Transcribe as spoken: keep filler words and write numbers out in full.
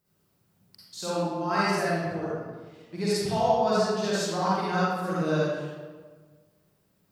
So why is that important? Because Paul wasn't just rocking up for the